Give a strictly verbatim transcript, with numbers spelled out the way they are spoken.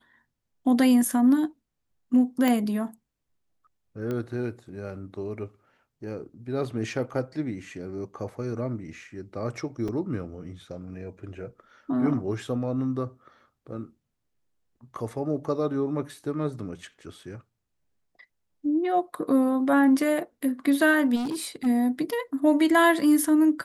O da insanı mutlu ediyor. Evet, evet, yani doğru. Ya biraz meşakkatli bir iş ya, böyle kafa yoran bir iş. Ya daha çok yorulmuyor mu insan bunu yapınca? Bilmiyorum, Aa, boş zamanında ben kafamı o kadar yormak istemezdim açıkçası ya. yok, e, bence e, güzel bir iş. E, bir de hobiler insanın